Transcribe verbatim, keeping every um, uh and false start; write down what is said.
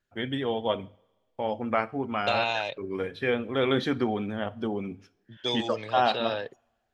เว็บวิดีโอก่อนพอคุณบาสพูดมา ได้ ดูเลยเชื่องเรื่องเรื่องชื่อดูนนะครับดูน ดู มีสอง นครั ภา บ ค ใช่ เนาะ